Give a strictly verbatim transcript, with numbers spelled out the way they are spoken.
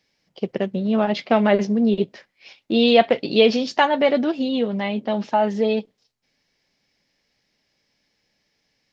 que para mim eu acho que é o mais bonito. E a, e a gente está na beira do rio, né? Então fazer